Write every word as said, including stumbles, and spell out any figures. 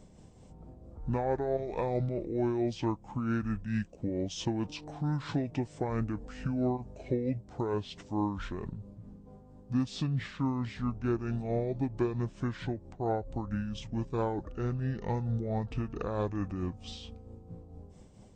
Not all alma oils are created equal, so it's crucial to find a pure, cold-pressed version. This ensures you're getting all the beneficial properties without any unwanted additives.